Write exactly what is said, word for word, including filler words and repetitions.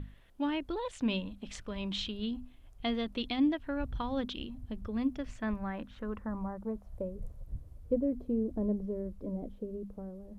"Why, bless me!" exclaimed she, as at the end of her apology a glint of sunlight showed her Margaret's face, hitherto unobserved in that shady parlor.